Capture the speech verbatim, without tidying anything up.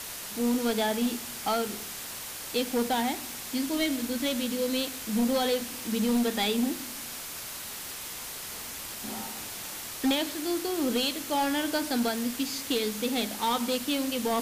पूर्णबाजारी और एक होता है जिसको मैं दूसरे वीडियो में जूडो वाले वीडियो में बताई हूँ। नेक्स्ट दोस्तों रेड कॉर्नर का संबंध किस खेल से है? तो आप देखे होंगे